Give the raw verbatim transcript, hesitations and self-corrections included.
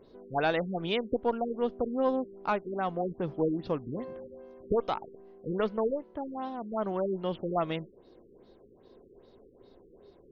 Al alejamiento por largos periodos, aquel amor se fue disolviendo. Total, en los noventa Manuel no solamente